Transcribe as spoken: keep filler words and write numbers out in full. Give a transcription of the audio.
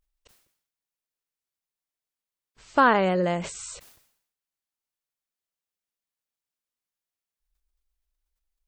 Fireless.